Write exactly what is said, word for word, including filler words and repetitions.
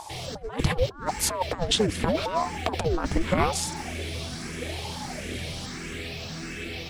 是否有的 Martin House